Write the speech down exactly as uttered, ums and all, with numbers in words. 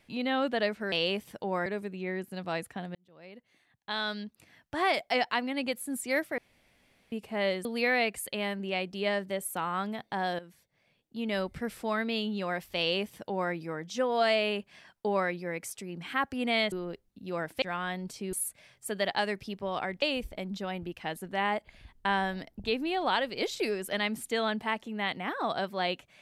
you know, that I've heard faith or over the years and I've always kind of enjoyed. Um, but I, I'm going to get sincere for because the lyrics and the idea of this song of, you know, performing your faith or your joy or your extreme happiness, your faith drawn to so that other people are faith and join because of that, um, gave me a lot of issues. And I'm still unpacking that now of like,